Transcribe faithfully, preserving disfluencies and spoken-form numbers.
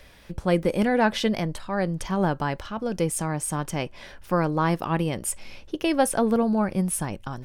played the introduction and Tarantella by Pablo de Sarasate for a live audience. He gave us a little more insight on